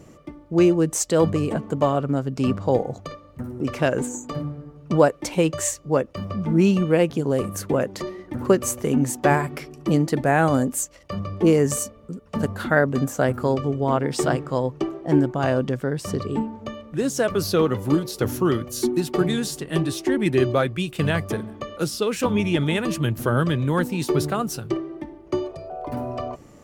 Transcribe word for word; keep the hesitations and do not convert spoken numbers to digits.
we would still be at the bottom of a deep hole, because what takes, what re-regulates, what puts things back into balance is the carbon cycle, the water cycle, and the biodiversity. This episode of Roots to Fruits is produced and distributed by Be Connected, a social media management firm in Northeast Wisconsin.